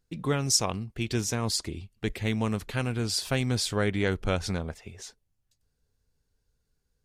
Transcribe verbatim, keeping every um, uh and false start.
His grandson, Peter Gzowski, became one of Canada's famous radio personalities.